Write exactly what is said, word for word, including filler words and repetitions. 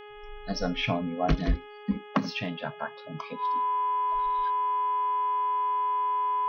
as I'm showing you right now. Let's change that back to one fifty.